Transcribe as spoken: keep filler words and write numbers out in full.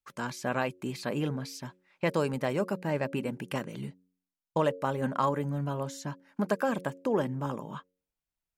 puhtaassa raittiissa ilmassa ja toimita joka päivä pidempi kävely. Ole paljon auringonvalossa, mutta karta tulen valoa.